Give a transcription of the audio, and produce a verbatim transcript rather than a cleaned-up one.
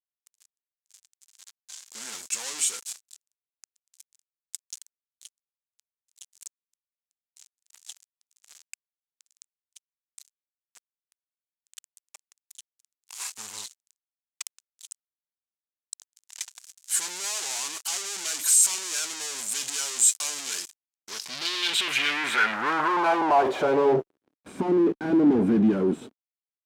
Man, Joseph. From now on, I will make funny animal videos only. With millions of views and will rename my channel Funny Animal Videos.